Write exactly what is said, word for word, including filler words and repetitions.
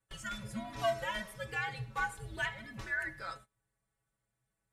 Isang zumba dance na galing pa sa Latin America.